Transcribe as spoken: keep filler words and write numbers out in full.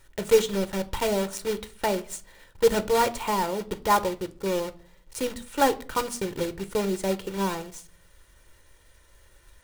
A vision of her pale, sweet face, with her bright hair all bedabbled with gore, seemed to float constantly before his aching eyes.